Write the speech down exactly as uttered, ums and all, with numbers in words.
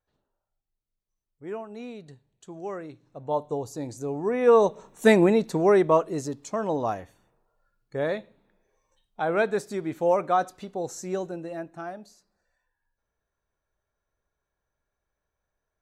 We don't need to worry about those things. The real thing we need to worry about is eternal life. Okay? I read this to you before. God's people sealed in the end times.